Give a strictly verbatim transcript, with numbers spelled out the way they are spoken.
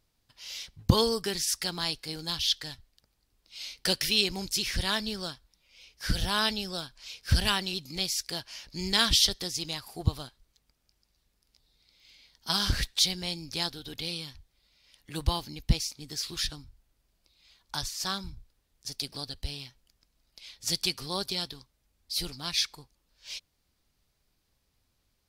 Българска майка юнашка, какви момци хранила, хранила, храни и днеска нашата земя хубава. Ах, че мен, дядо, додея любовни песни да слушам, а сам за тегло да пея. За тегло, дядо, сюрмашко,